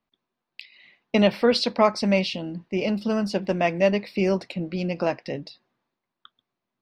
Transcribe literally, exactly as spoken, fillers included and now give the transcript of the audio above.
In a first approximation, the influence of the magnetic field can be neglected.